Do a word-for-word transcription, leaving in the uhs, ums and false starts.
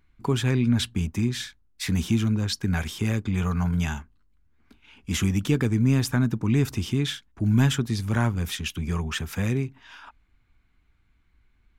ως Έλληνας ποιητής, συνεχίζοντας την αρχαία κληρονομιά. Η Σουηδική Ακαδημία αισθάνεται πολύ ευτυχής που μέσω της βράβευσης του Γιώργου Σεφέρη